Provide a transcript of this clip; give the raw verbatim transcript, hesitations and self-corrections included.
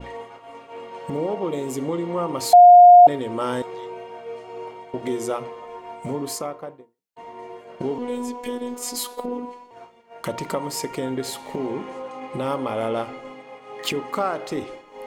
Mu w'obulenzi mulimu amasomero manene mangi okugeza mu Lusakade w'obulenzi Parents School, Katikamu Secondary School n'amalala. Kyokka ate